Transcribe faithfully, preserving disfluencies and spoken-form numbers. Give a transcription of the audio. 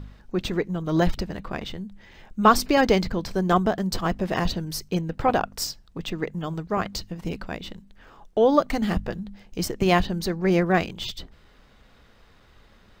which are written on the left of an equation, must be identical to the number and type of atoms in the products, which are written on the right of the equation. All that can happen is that the atoms are rearranged.